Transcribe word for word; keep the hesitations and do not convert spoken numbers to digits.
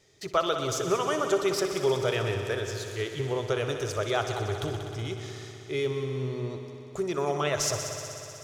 Si parla di insetti. Non ho mai mangiato insetti volontariamente, nel senso che involontariamente svariati come tutti, e quindi non ho mai assaggiato.